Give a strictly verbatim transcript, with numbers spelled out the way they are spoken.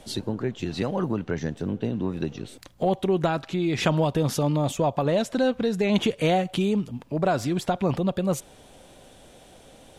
se concretiza. E é um orgulho para a gente, eu não tenho dúvida disso. Outro dado que chamou a atenção na sua palestra, presidente, é que o Brasil está plantando apenas